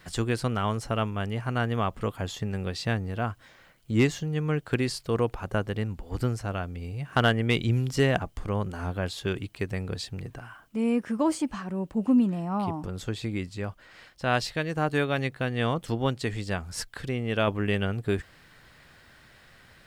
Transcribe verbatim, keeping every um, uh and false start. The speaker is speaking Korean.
가족에서 나온 사람만이 하나님 앞으로 갈 수 있는 것이 아니라 예수님을 그리스도로 받아들인 모든 사람이 하나님의 임재 앞으로 나아갈 수 있게 된 것입니다. 네, 그것이 바로 복음이네요. 기쁜 소식이지요. 자, 시간이 다 되어가니까요. 두 번째 휘장, 스크린이라 불리는 그